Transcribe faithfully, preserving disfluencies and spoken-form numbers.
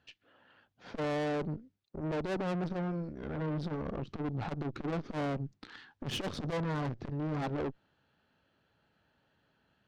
فالموضوع ده مثلا انا مثلا ارتبط بحد وكده، فالشخص ده انا هتنيه وأعلقه